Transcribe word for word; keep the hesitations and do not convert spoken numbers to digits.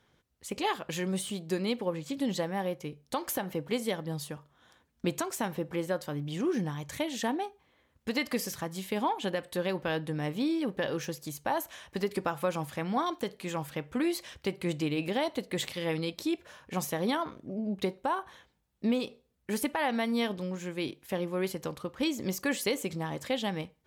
C'est clair, je me suis donné pour objectif de ne jamais arrêter. Tant que ça me fait plaisir, bien sûr. Mais tant que ça me fait plaisir de faire des bijoux, je n'arrêterai jamais. Peut-être que ce sera différent, j'adapterai aux périodes de ma vie, aux, péri- aux choses qui se passent. Peut-être que parfois j'en ferai moins, peut-être que j'en ferai plus, peut-être que je déléguerai, peut-être que je créerai une équipe, j'en sais rien, ou peut-être pas. Mais je sais pas la manière dont je vais faire évoluer cette entreprise, mais ce que je sais, c'est que je n'arrêterai jamais.